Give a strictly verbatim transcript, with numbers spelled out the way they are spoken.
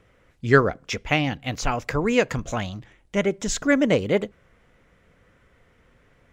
Europe, Japan, and South Korea complain that it discriminated